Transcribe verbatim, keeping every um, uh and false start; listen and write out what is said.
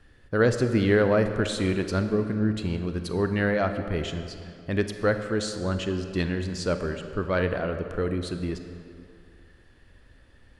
The rest of the year, life pursued its unbroken routine with its ordinary occupations, and its breakfasts, lunches, dinners, and suppers provided out of the produce of the estate.